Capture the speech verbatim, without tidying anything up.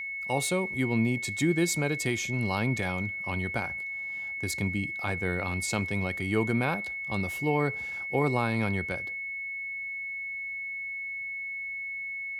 Also, you will need to do this meditation lying down on your back. This can be either on something like a yoga mat, on the floor, or lying on your bed.